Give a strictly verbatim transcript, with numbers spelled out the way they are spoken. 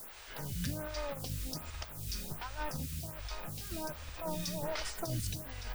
I like to